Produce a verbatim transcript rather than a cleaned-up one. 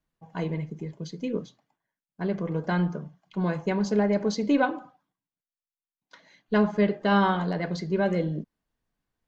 hay beneficios positivos, ¿vale? Por lo tanto, como decíamos en la diapositiva, la oferta, la diapositiva del